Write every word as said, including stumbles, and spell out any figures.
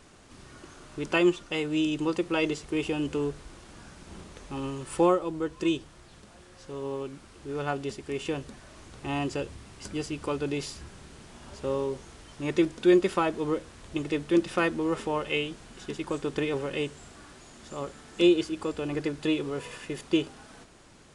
we times uh, we multiply this equation to um, four over three, so we will have this equation, and so it's just equal to this. So negative twenty-five over negative twenty-five over four a is just equal to three over eight. So a is equal to negative three over fifty.